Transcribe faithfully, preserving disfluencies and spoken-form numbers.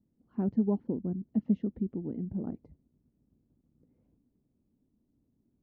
how to waffle when official people were impolite.